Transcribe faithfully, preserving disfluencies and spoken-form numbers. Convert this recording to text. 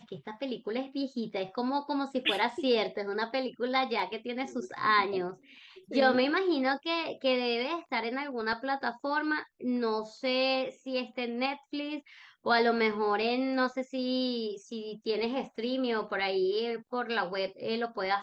es que esta película es viejita, es como, como si fuera cierto, es una película ya que tiene sus años. Yo me Sí. imagino que, que debe estar en alguna plataforma, no sé si está en Netflix o a lo mejor en, no sé si, si tienes streaming o por ahí eh, por la web eh, lo puedas